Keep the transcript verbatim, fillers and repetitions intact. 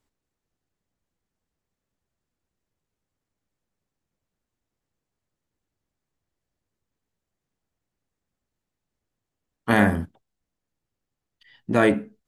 Eh, dai.